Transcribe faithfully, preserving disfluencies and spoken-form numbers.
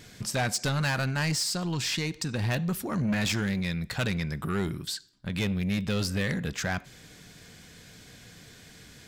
Once that's done, add a nice subtle shape to the head before measuring and cutting in the grooves. Again, we need those there to trap.